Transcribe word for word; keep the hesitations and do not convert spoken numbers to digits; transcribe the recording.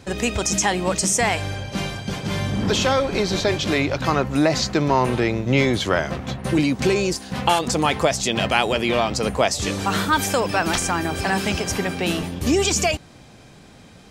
The people to tell you what to say. The show is essentially a kind of less demanding news round. Will you please answer my question about whether you'll answer the question? I have thought about my sign-off, and I think it's going to be... You just stay...